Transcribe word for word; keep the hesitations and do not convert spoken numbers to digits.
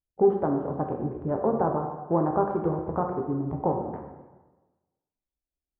Kustannusosakeyhtiö Otava vuonna kaksituhattakaksikymmentäkolme.